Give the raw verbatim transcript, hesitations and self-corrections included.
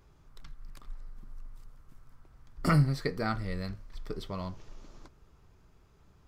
Let's get down here then. Let's put this one on.